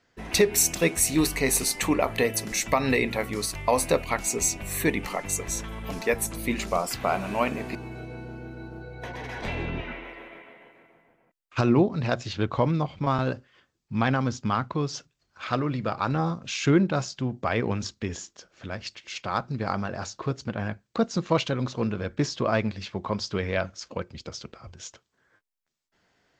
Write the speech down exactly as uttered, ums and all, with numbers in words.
Tipps, Tricks, Use Cases, Tool Updates und spannende Interviews aus der Praxis für die Praxis. Und jetzt viel Spaß bei einer neuen Episode. Hallo und herzlich willkommen nochmal. Mein Name ist Markus. Hallo liebe Anna, schön, dass du bei uns bist. Vielleicht starten wir einmal erst kurz mit einer kurzen Vorstellungsrunde. Wer bist du eigentlich? Wo kommst du her? Es freut mich, dass du da bist.